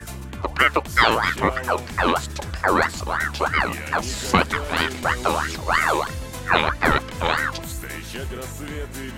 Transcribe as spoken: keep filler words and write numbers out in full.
Встречать рассветы